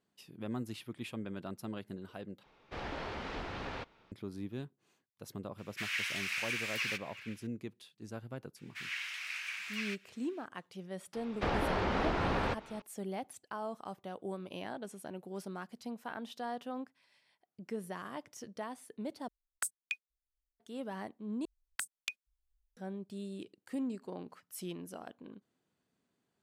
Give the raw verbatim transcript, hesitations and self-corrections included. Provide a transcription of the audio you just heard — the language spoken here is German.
Wenn man sich wirklich schon, wenn wir dann zusammenrechnen, den halben Tag inklusive, dass man da auch etwas macht, was einem Freude bereitet, aber auch den Sinn gibt, die Sache weiterzumachen. Die Klimaaktivistin Luisa Neubauer hat ja zuletzt auch auf der O M R, das ist eine große Marketingveranstaltung, gesagt, dass Mitarbeiter nicht die Kündigung ziehen sollten.